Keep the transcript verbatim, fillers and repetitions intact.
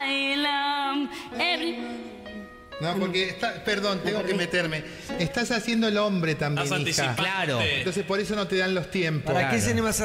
No, porque está, perdón, tengo que meterme. Estás haciendo el hombre también, hija. Claro. Entonces por eso no te dan los tiempos. ¿Para qué se